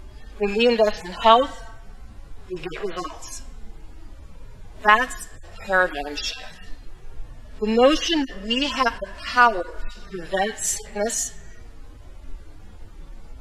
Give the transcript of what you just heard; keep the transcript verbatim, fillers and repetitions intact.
When we invest in health, we get results. That's a paradigm shift. The notion that we have the power to prevent sickness